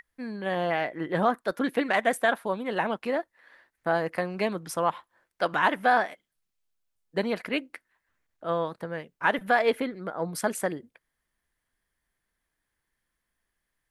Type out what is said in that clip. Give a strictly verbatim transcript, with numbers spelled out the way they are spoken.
آه، اللي هو انت طول الفيلم قاعد عايز تعرف هو مين اللي عمل كده، فكان جامد بصراحة. طب عارف بقى دانيال كريج؟ اه تمام. عارف بقى ايه فيلم او مسلسل؟